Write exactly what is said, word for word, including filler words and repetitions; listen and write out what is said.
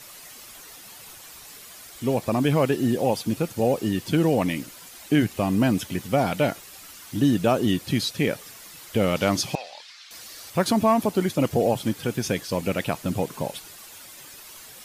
Låtarna vi hörde i avsnittet var i turordning: Utan mänskligt värde, Lida i tysthet, Dödens hav. Tack som fan för att du lyssnade på avsnitt trettiosex av Döda katten podcast.